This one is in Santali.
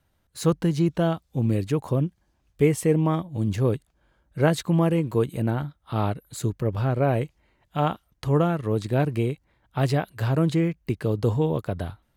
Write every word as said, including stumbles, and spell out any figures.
ᱥᱚᱛᱛᱚᱡᱤᱛ ᱟᱜ ᱩᱢᱮᱨ ᱡᱚᱠᱷᱚᱱ ᱯᱮ ᱥᱮᱨᱢᱟ ᱩᱱᱡᱚᱦᱚᱜ ᱨᱟᱡᱠᱩᱢᱟᱨᱮ ᱜᱚᱡ ᱮᱱᱟ ᱟᱨ ᱥᱩᱯᱨᱚᱵᱷᱟ ᱨᱟᱭ ᱟᱜ ᱛᱷᱚᱲᱟ ᱨᱳᱡᱜᱟᱨ ᱜᱮ ᱟᱡᱟᱜ ᱜᱷᱟᱨᱚᱸᱡᱽ ᱮ ᱴᱤᱠᱟᱹᱣ ᱫᱚᱦᱚ ᱟᱠᱟᱫᱟ ᱾